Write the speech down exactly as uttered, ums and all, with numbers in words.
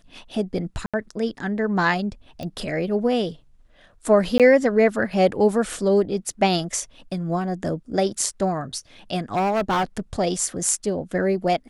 had been partly undermined and carried away, for here the river had overflowed its banks in one of the late storms, and all about the place was still very wet